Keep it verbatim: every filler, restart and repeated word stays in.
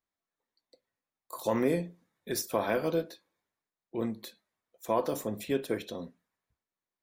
Gromme ist verheiratet und Vater von vier Töchtern.